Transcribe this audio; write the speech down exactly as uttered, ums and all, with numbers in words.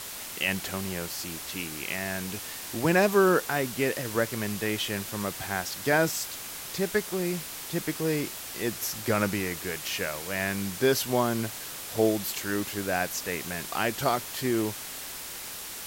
Antonio C T, and whenever I get a recommendation from a past guest, typically, typically, it's gonna be a good show, and this one holds true to that statement. I talked to